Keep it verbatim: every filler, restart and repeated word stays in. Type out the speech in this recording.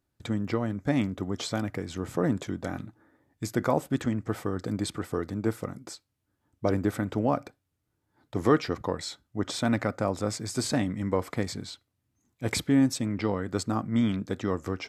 Between joy and pain, to which Seneca is referring to then, is the gulf between preferred and dispreferred indifference. But indifferent to what? To virtue, of course, which Seneca tells us is the same in both cases. Experiencing joy does not mean that you are virtuous.